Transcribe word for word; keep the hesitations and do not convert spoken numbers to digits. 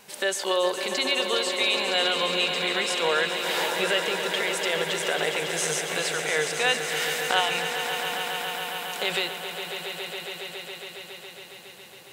This will continue to blue screen, and then it'll need to be restored because I think the trace damage is done. I think this is this repair is good. Um, if it